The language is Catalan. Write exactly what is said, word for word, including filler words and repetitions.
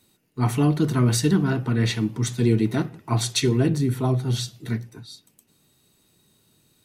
La flauta travessera va aparèixer amb posterioritat als xiulets i flautes rectes.